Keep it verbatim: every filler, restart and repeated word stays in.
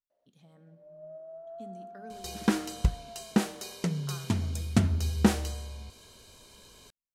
him in the early